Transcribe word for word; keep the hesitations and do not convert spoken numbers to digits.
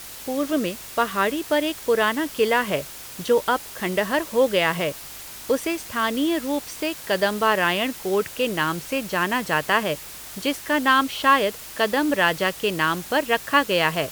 पूर्व में पहाड़ी पर एक पुराना किला है, जो अब खंडहर हो गया है। उसे स्थानीय रूप से कदंबारायण कोट के नाम से जाना जाता है, जिसका नाम शायद कदंब राजा के नाम पर रखा गया है।